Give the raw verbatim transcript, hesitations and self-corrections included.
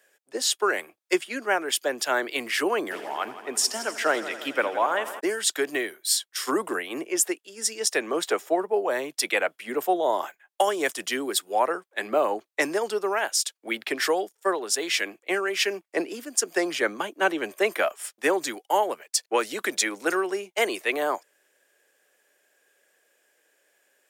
This spring, if you'd rather spend time enjoying your lawn instead of trying to keep it alive, there's good news. TruGreen is the easiest and most affordable way to get a beautiful lawn. All you have to do is water and mow, and they'll do the rest. Weed control, fertilization, aeration, and even some things you might not even think of. They'll do all of it, while you can do literally anything else.